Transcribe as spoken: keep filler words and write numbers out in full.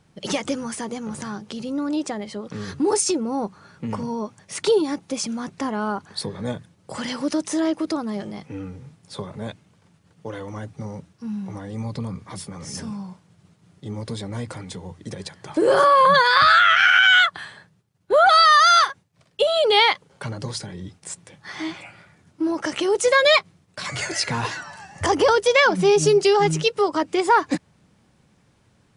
いやでもさでもさ義理のお兄ちゃんでしょ、うん、もしもこう、うん、好きになってしまったらそうだねこれほど辛いことはないよね。うんそうだね。俺お前の、うん、お前妹のはずなのにそう妹じゃない感情を抱いちゃった。うわーうわーいいね。かなどうしたらいいっつってもう駆け落ちだね。駆け落ちか駆け落ちだよ。青春じゅうはち切符を買ってさ